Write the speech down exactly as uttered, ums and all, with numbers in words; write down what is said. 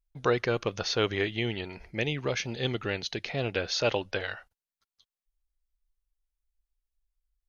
breakup of the Soviet Union, many Russian immigrants to Canada settled there.